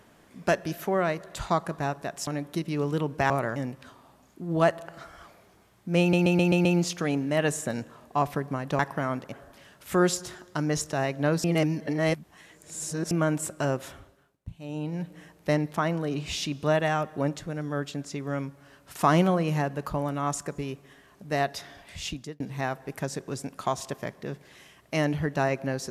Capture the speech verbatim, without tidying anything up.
But before I talk about that, so I want to give you a little background in what mainstream medicine offered my background. First, a misdiagnosis, six months of pain. Then finally, she bled out, went to an emergency room, finally had the colonoscopy that she didn't have because it wasn't cost effective, and her diagnosis